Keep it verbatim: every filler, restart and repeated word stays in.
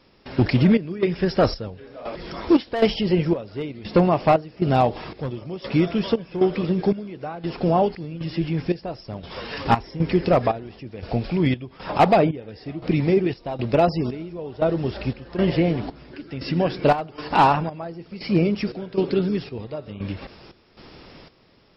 o que diminui a infestação. Os testes em Juazeiro estão na fase final, quando os mosquitos são soltos em comunidades com alto índice de infestação. Assim que o trabalho estiver concluído, a Bahia vai ser o primeiro estado brasileiro a usar o mosquito transgênico, que tem se mostrado a arma mais eficiente contra o transmissor da dengue.